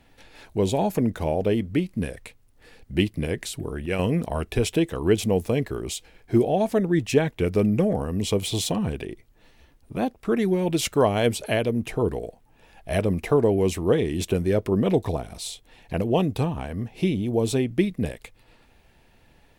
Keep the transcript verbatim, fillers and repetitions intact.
was often called a beatnik. Beatniks were young, artistic, original thinkers who often rejected the norms of society. That pretty well describes Adam Turtle. Adam Turtle was raised in the upper middle class, and at one time he was a beatnik.